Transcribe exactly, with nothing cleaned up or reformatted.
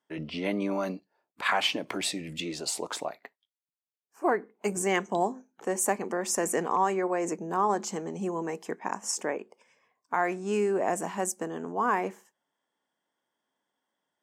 a genuine, passionate pursuit of Jesus looks like. For example, the second verse says, in all your ways acknowledge him and he will make your path straight. Are you, as a husband and wife,